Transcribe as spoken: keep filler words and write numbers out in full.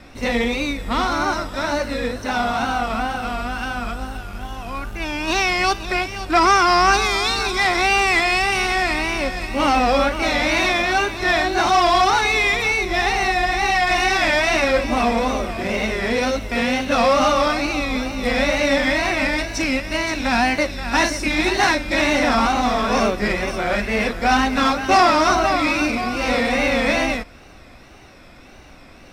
हाँ कर जा उत्ते लाइए मोटे उत्ते लाइए मोटे उत्ते लाइए चिते लड़ हंसी लगे आओगे बड़े गाना कोई